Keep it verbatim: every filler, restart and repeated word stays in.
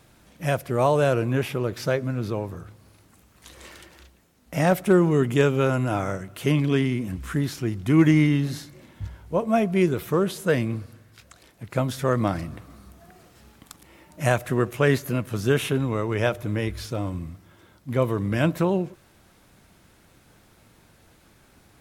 after all that initial excitement is over, after we're given our kingly and priestly duties, what might be the first thing that comes to our mind? After we're placed in a position where we have to make some governmental